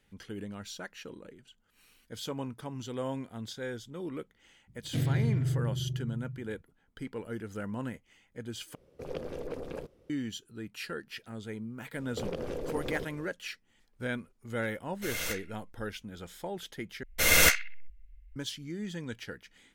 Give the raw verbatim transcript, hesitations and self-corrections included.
including our sexual lives. If someone comes along and says, no, look, it's fine for us to manipulate people out of their money. It is fine to use the church as a mechanism for getting rich. Then very obviously that person is a false teacher, misusing the church.